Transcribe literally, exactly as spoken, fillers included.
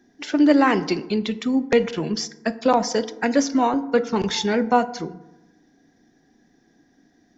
from the landing into two bedrooms, a closet and a small but functional bathroom.